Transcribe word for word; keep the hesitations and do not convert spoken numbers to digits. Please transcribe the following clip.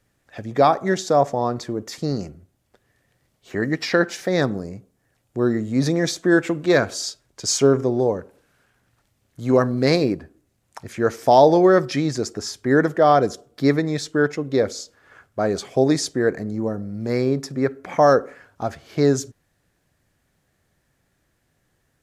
Have you got yourself onto a team, here your church family, where you're using your spiritual gifts to serve the Lord? You are made. If you're a follower of Jesus, the Spirit of God has given you spiritual gifts by His Holy Spirit, and you are made to be a part of His